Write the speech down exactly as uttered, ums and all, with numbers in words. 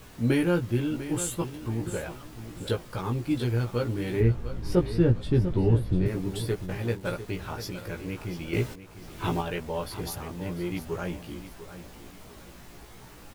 मेरा दिल उस वक्त टूट गया जब काम की जगह पर मेरे सबसे अच्छे दोस्त ने मुझसे पहले तरक्की हासिल करने के लिए हमारे बॉस के सामने मेरी बुराई की।